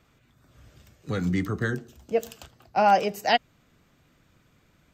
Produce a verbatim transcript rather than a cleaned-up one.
What, and be prepared? Yep. Uh, it's